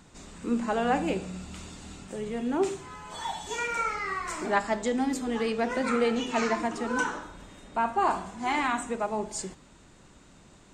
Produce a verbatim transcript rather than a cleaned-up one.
ভালো লাগে, তো ওই জন্য রাখার জন্য আমি শনি রবিবারটা জুড়ে নিই, খালি রাখার জন্য। পাপা হ্যাঁ আসবে, পাপা উঠছে।